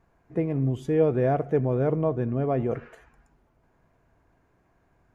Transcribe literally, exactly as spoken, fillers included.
En el Museo de Arte Moderno de Nueva York.